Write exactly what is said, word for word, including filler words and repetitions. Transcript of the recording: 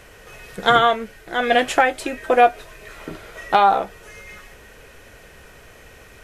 Um, I'm gonna try to put up uh,